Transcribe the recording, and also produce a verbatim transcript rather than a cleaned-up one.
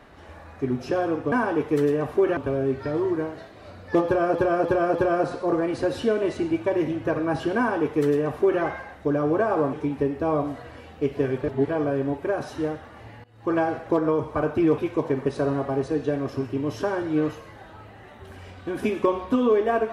que lucharon contra que desde afuera contra la dictadura, contra otras organizaciones sindicales internacionales que desde afuera colaboraban, que intentaban este, recuperar la democracia, con, la, con los partidos ricos que empezaron a aparecer ya en los últimos años, en fin, con todo el arco